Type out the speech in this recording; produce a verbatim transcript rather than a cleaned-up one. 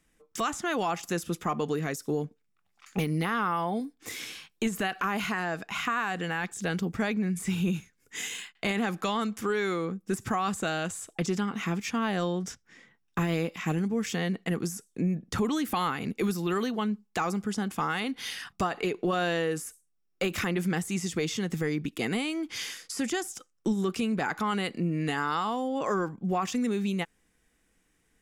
The last time I watched this was probably high school. And now is that I have had an accidental pregnancy and have gone through this process. I did not have a child. I had an abortion and it was totally fine. It was literally one thousand percent fine, but it was a kind of messy situation at the very beginning. So just looking back on it now or watching the movie now,